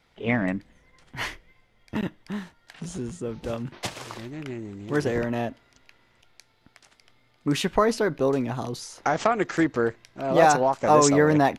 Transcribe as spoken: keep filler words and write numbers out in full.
Aaron. This is so dumb. Where's Aaron at? We should probably start building a house. I found a creeper. Uh, yeah. Let's walk on oh, this you're way. in that